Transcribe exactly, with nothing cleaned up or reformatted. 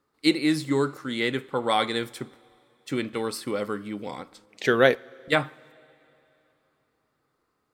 it is your creative prerogative to to endorse whoever you want. You're right. Yeah.